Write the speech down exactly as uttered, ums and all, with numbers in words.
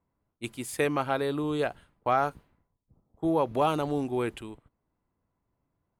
ikisema haleluya, kwa kuwa Bwana Mungu wetu